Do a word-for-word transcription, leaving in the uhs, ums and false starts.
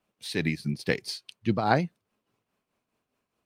cities and states. Dubai.